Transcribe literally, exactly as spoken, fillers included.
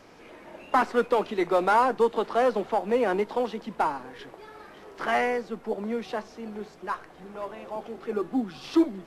Passe le temps qu'il est gommade, d'autres treize ont formé un étrange équipage. Treize pour mieux chasser le snark, il aurait rencontré le bouge, choum,